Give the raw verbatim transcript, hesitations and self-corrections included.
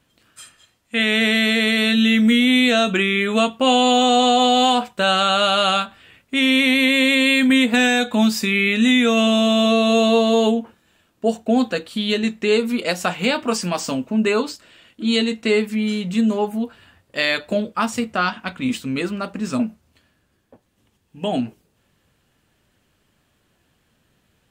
Ele me abriu a porta e me reconciliou. Por conta que ele teve essa reaproximação com Deus e ele teve de novo é, com aceitar a Cristo, mesmo na prisão. Bom,